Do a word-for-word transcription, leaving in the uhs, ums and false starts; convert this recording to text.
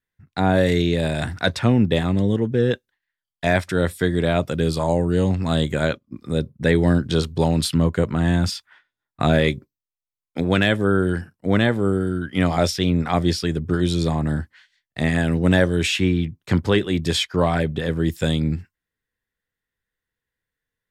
I uh, I toned down a little bit after I figured out that it was all real, like I, that they weren't just blowing smoke up my ass. Like whenever, whenever you know, I seen obviously the bruises on her, and whenever she completely described everything